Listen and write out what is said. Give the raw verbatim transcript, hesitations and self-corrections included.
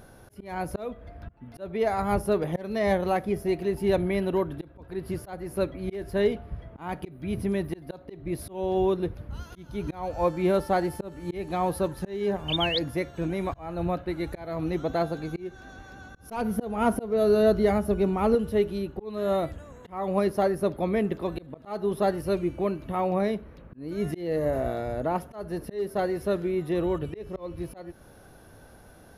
यहाँ सब जब अहाँ सब हेरने हेरलाखी से एकले छी मेन रोड जे पकड़े छी साथी सब ये छै अहाँ के बीच में जे जते बिसौल की की गांव अभी है साथी सब ये गांव सब छै हमारे एग्जैक्ट नहीं मालूम के कारण हम नहीं बता सके छी साथी सब। अहाँ सब यदि अहाँ सबके मालूम है कि कौन ठाव है साथी सब कमेंट करके बता दू साथी सब कौन ठाव है ये जे रास्ता जे छै साथी सब ये जे रोड देख रहल छी साथी